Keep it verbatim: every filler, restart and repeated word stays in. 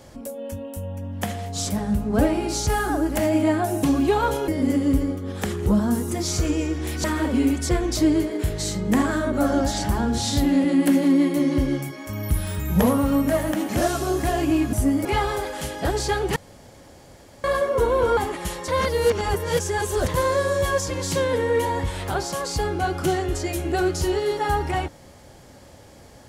像微笑的阳不用日，我的心下雨将至，是那么潮湿。我们可不可以自干，让伤感无完，差距的自相所很流行诗人，好像什么困境都知道该。